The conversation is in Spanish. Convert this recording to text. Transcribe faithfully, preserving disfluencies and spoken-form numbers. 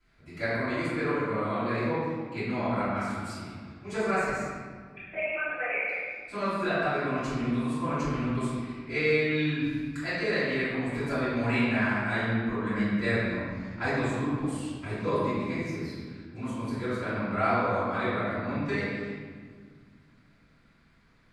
platicar con ellos, pero el gobernador me dijo que no habrá más subsidio. Muchas gracias. Son las dos de la tarde con ocho minutos, dos con ocho minutos. El, el día de ayer, como usted sabe, Morena, hay un problema interno. Hay dos grupos, hay dos dirigencias. Unos consejeros que han nombrado a Mario Bracamonte